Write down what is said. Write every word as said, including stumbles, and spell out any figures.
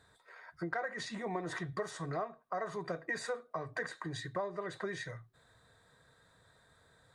Encara que sigui un manuscrit personal, ha resultat ésser el text principal de l'expedició.